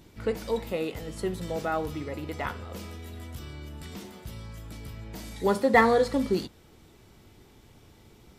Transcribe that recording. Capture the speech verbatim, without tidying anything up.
Click OK and The Sims Mobile will be ready to download. Once the download is complete,